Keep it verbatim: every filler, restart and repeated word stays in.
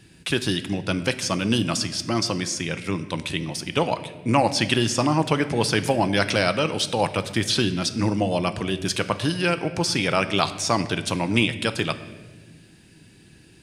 kritik mot den växande nynazismen som vi ser runt omkring oss idag. Nazigrisarna har tagit på sig vanliga kläder och startat till synes normala politiska partier och poserar glatt samtidigt som de nekar till att